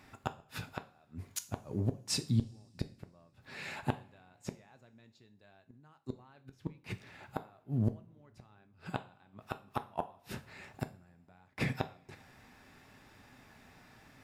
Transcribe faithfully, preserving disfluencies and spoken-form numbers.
of um, uh, what you won't do for love. And uh, so yeah, as I mentioned, uh, not live this week. Uh, one more time, uh, I'm, I'm, I'm off, and then I am back. Uh,